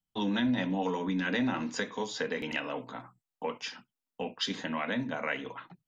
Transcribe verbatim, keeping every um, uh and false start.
Oxigenodunen hemoglobinaren antzeko zeregina dauka, hots, oxigenoaren garraioa.